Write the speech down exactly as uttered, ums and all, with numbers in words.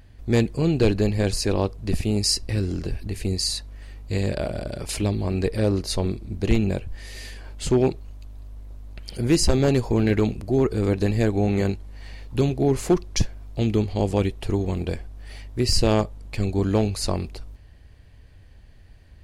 Men under den här sirat det finns eld, det finns eh, flammande eld som brinner. Så vissa människor när de går över den här gången, de går fort om de har varit troende. Vissa kan gå långsamt.